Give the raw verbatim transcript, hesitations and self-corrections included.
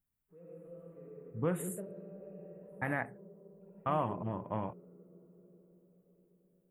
بص، انا اه اه اه